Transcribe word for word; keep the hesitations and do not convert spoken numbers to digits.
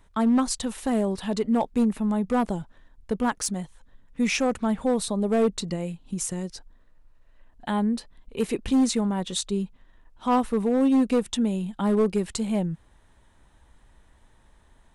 I must have failed had it not been for my brother, the blacksmith, who shod my horse on the road today," he said. "And, if it please your Majesty, half of all you give to me I will give to him."